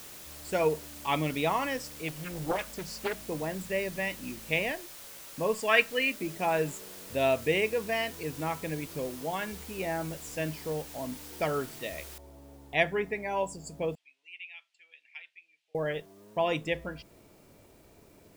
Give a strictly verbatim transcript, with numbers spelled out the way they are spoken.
So I'm going to be honest, if you want to skip the Wednesday event, you can, most likely, because the big event is not going to be till one p m Central on Thursday. Everything else is supposed to be leading up to it and hyping you for it. Probably different